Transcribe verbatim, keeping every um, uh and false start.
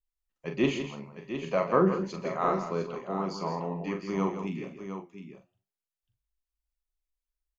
Additionally, the divergence of the eyes led to horizontal diplopia.